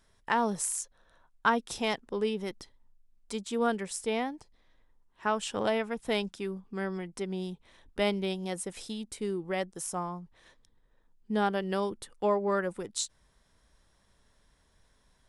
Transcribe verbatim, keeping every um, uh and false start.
Alice, I can't believe it. Did you understand? How shall I ever thank you, murmured Demi, bending as if he too read the song, not a note or word of which